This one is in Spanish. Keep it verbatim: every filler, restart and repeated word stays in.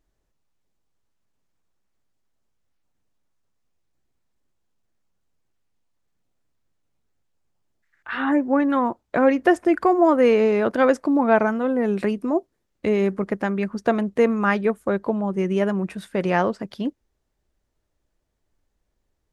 Ay, bueno, ahorita estoy como de otra vez como agarrándole el ritmo, eh, porque también justamente mayo fue como de día de muchos feriados aquí.